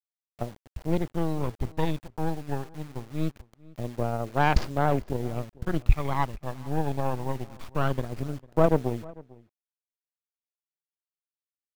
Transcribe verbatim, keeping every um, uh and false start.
uh, political uh, debate earlier in the week, and uh, last night a uh, pretty chaotic. Uh, New Orleans, Illinois, to describe it as an incredibly